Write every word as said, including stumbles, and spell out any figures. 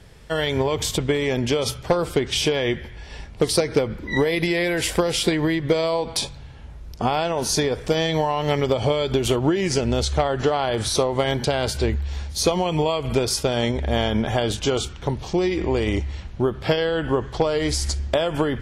Looks to be in just perfect shape. Looks like the radiator's freshly rebuilt. I don't see a thing wrong under the hood. There's a reason this car drives so fantastic. Someone loved this thing and has just completely repaired, replaced every